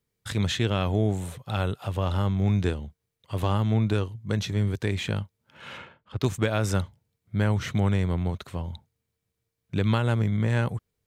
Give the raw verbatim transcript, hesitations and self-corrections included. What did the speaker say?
עם השיר האהוב על אברהם מונדר. אברהם מונדר, בן שבעים ותשע, חטוף בעזה, מאה ושמונה יממות כבר. למעלה מ-מאה